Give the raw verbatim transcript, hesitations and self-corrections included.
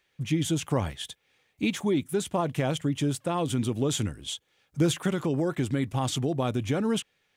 Jesus Christ. Each week, this podcast reaches thousands of listeners. This critical work is made possible by the generous